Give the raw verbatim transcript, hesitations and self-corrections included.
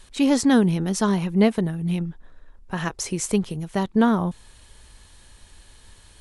She has known him as I have never known him. Perhaps he's thinking of that now.